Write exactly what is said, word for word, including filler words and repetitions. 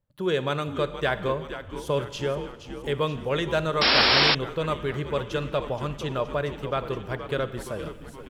ତୁ ଏମାନଙ୍କ ତ୍ୟାଗ, ଶୌର୍ଯ୍ୟ ଏବଂ ବଳିଦାନର କାହାଣୀ ନୂତନ ପିଢ଼ି ପର୍ଯ୍ୟନ୍ତ ପହଞ୍ଚି ନପାରିଥିବା ଦୁର୍ଭାଗ୍ୟର ବିଷୟ।